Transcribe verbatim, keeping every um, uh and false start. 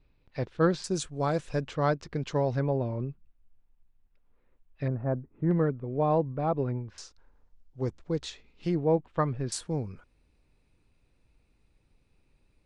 At first his wife had tried to control him alone, and had humored the wild babblings with which he woke from his swoon.